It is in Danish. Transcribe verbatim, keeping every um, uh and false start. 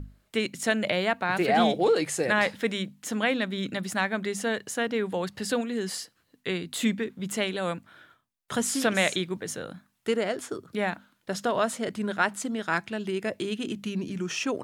det, sådan er jeg bare. Det fordi, er overhovedet ikke sandt. Nej, fordi som regel, når vi, når vi snakker om det, så, så er det jo vores personlighedstype, øh, vi taler om, præcis, som er egobaseret. Det er det altid. Ja. Der står også her, at din ret til mirakler ligger ikke i dine illusioner,